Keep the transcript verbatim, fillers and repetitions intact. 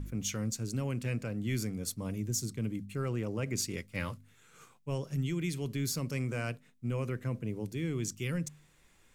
Life Insurance has no intent on using this money. This is going to be purely a legacy account. Well, annuities will do something that no other company will do, is guarantee